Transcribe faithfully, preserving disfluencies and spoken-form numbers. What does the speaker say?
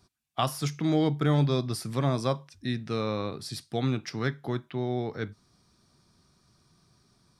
Аз също мога, примерно, да, да се върна назад и да си спомня човек, който е